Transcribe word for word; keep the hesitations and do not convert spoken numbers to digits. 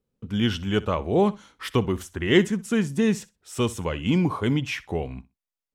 лишь для того, чтобы встретиться здесь со своим хомячком.